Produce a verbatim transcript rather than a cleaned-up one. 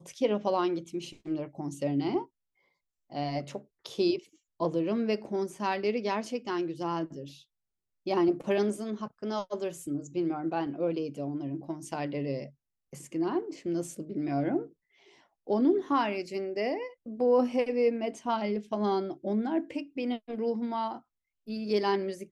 kere falan gitmişimdir konserine. Ee, çok keyif alırım ve konserleri gerçekten güzeldir. Yani paranızın hakkını alırsınız. Bilmiyorum, ben öyleydi onların konserleri eskiden. Şimdi nasıl bilmiyorum. Onun haricinde bu heavy metal falan, onlar pek benim ruhuma iyi gelen müzik